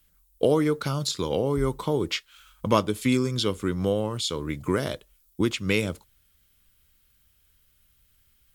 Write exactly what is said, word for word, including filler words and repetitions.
or your counselor or your coach about the feelings of remorse or regret which may have